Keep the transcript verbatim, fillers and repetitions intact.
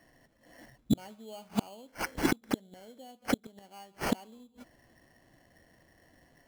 Major House gibt den Melder zu General Sully